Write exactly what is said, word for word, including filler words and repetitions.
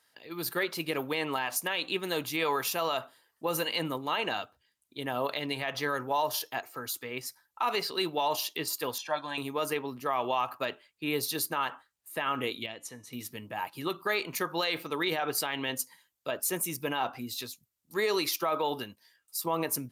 it was great to get a win last night, even though Gio Urshela wasn't in the lineup, you know, and they had Jared Walsh at first base. Obviously, Walsh is still struggling. He was able to draw a walk, but he has just not found it yet since he's been back. He looked great in triple A for the rehab assignments, but since he's been up, he's just really struggled and swung at some